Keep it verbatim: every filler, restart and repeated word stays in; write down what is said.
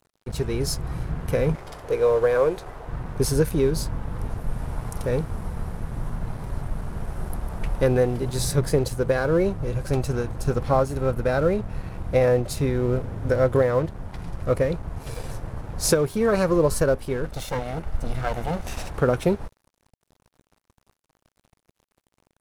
each of these. Okay, they go around. This is a fuse. Okay, and then it just hooks into the battery. It hooks into the to the positive of the battery and to the uh, ground. Okay, so here I have a little setup here to show you the hydrogen production.